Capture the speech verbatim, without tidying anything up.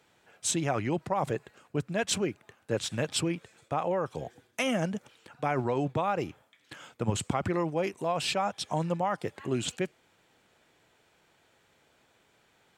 See how you'll profit with NetSuite. That's NetSuite by Oracle. And by Robody, the most popular weight loss shots on the market. Lose fifty